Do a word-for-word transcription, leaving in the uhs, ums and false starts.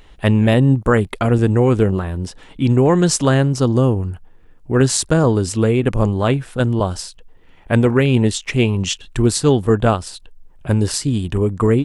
and men break out of the northern lands, enormous lands alone, where a spell is laid upon life and lust, and the rain is changed to a silver dust, and the sea to a great